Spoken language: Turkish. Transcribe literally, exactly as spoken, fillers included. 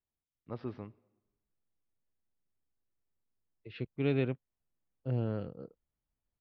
Nasılsın? Teşekkür ederim. Ee,